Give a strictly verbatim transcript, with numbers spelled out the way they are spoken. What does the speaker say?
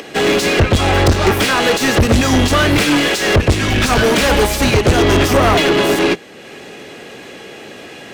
If knowledge is the new money, I won't ever see another drop.